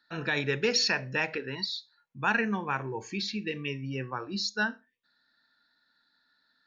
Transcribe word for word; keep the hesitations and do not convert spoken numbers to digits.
Durant gairebé set dècades va renovar l'ofici de medievalista.